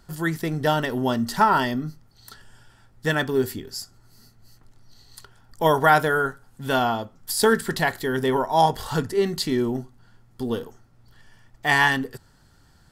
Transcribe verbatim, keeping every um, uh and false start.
everything done at one time, then I blew a fuse. Or rather, the surge protector they were all plugged into blew. And